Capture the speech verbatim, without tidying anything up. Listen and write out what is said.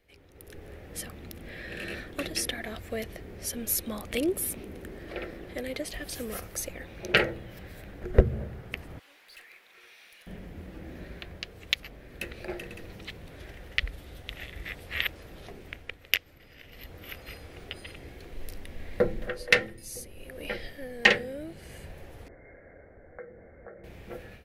So, I'll just start off with some small things, and I just have some rocks here. So let's see, we have